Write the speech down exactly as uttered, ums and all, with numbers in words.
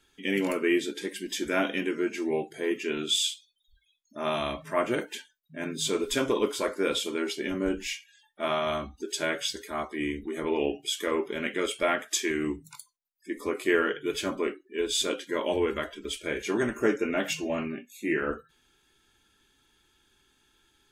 any one of these, it takes me to that individual page's uh, project. And so the template looks like this. So there's the image, uh, the text, the copy. We have a little scope, and it goes back to, if you click here, the template is set to go all the way back to this page. So we're going to create the next one here.